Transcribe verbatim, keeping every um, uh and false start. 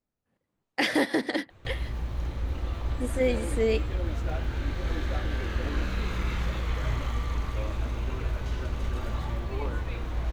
自炊自炊。